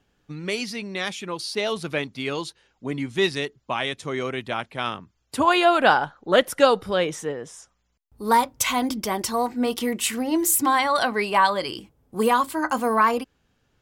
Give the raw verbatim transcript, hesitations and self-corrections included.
Amazing national sales event deals when you visit buy a toyota dot com. Toyota, let's go places. Let Tend Dental make your dream smile a reality. We offer a variety